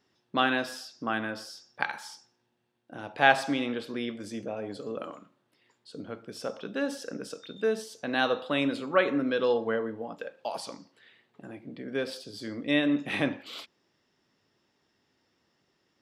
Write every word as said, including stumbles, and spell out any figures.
minus, minus, pass. Uh, pass meaning just leave the z-values alone. So I'm going to hook this up to this and this up to this, and now the plane is right in the middle where we want it. Awesome. And I can do this to zoom in, and